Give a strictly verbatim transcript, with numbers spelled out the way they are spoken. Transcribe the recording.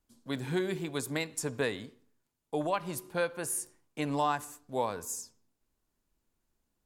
with who he was meant to be or what his purpose in life was.